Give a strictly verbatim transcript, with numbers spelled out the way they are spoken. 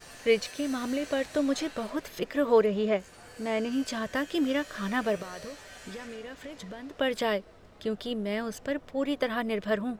Fridge के मामले पर तो मुझे बहुत फिक्र हो रही है। मैं नहीं चाहता कि मेरा खाना बर्बाद हो या मेरा फ्रिज बंद पड़ जाए, क्योंकि मैं उस पर पूरी तरह निर्भर हूँ।